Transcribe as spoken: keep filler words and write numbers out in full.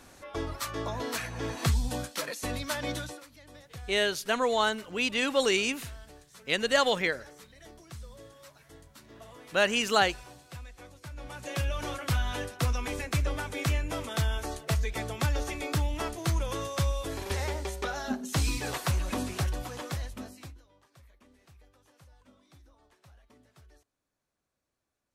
Is number one, we do believe in the devil here. But he's like,